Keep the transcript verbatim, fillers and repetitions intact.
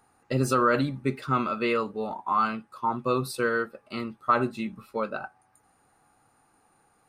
It has already become available on CompoServe and Prodigy before that.